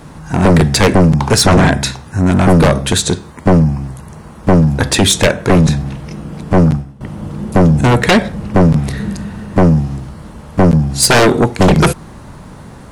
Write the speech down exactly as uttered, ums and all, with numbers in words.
and I could take this one out, and then I've got just a, a two-step beat. Okay, so we'll keep the